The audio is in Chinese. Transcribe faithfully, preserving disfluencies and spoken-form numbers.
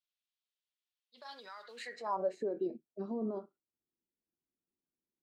一般女二都是这样的设定，然后呢？